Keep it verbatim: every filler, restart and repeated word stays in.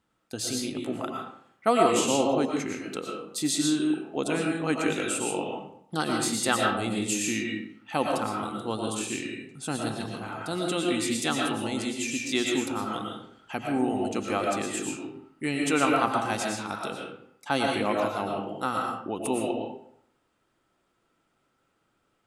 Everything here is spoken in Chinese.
的心理的不满，然后有时候会觉得，其实我这边会觉得说，那与其这样，我们一起去 help 他们，或者去虽然这样讲不好，但是就是与其这样子，我们一起去接触他们，还不如我们就不要接触，因为就让他不开心他的，他也不要看到我，那我做我。